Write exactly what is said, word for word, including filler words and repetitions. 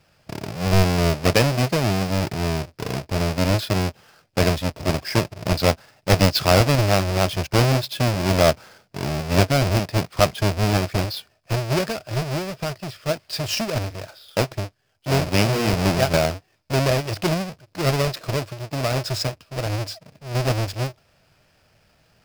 Hvordan ligger egentlig Bournonville som, hvad kan man sige, produktion? Altså, er det i trediverne, han har sin storhedstid, eller virker han helt hen frem til nitten halvfjerds? Han virker, han virker faktisk frem til syvoghalvfjerds. Okay. Så det er rimelig muligt, ja. Men uh, jeg skal lige gøre det ganske kort, fordi det er meget interessant, hvordan han ligger hans liv.